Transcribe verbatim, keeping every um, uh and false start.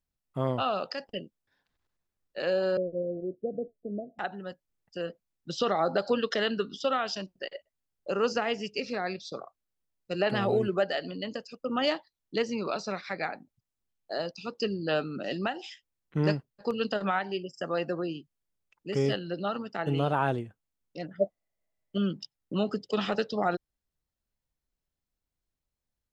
اه. اه كتل. آه وتظبط الملح قبل ما ت... بسرعه، ده كله كلام ده بسرعه عشان ت... الرز عايز يتقفل عليه بسرعه. فاللي انا تمام. هقوله بدءا من ان انت تحط الميه لازم يبقى اسرع حاجه عندك. آه تحط ال- الملح. امم. ده كله انت معلي لسه باي ذا واي، لسه اوكي. النار النار متعليه. عالية. يعني حط. مم. وممكن تكون حاططهم على